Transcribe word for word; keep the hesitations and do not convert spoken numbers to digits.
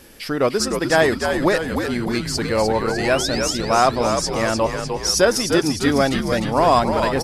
Trudeau, this is the guy who quit a few weeks ago over the S N C Lavalin scandal. Says he didn't do anything wrong, but I guess